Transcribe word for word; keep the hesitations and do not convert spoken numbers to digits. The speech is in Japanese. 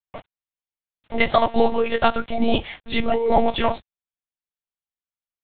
で、そのコードを入れたときに、自分ももちろん、